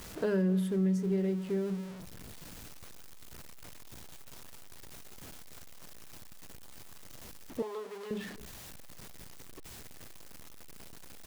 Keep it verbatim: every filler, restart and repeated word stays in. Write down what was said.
e, sürmesi gerekiyor. Olabilir.